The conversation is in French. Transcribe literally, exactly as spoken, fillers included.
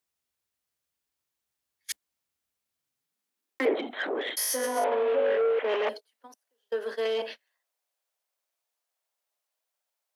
Pas du tout. Je Tu penses que je devrais